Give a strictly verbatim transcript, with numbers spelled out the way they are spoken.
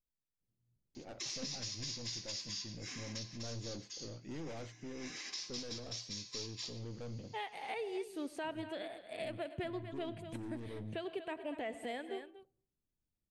Só imagino como você está sentindo nesse momento, mais olhos pra... Eu acho que eu, foi melhor assim, foi, foi um livramento. É, é isso, sabe? É, é, pelo, pelo, que, pelo que tá acontecendo.